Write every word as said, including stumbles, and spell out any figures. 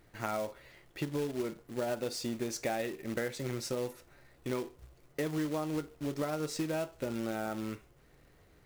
how people would rather see this guy embarrassing himself. You know, everyone would, would rather see that than um,